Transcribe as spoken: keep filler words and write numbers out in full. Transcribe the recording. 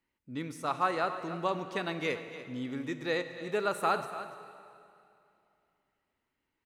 ನಿಮ್ ಸಹಾಯ ತುಂಬಾ ಮುಖ್ಯ ನಂಗೆ. ನೀವಿಲ್ದಿದ್ರೆ ಇದೆಲ್ಲ ಸಾಧ್ಯ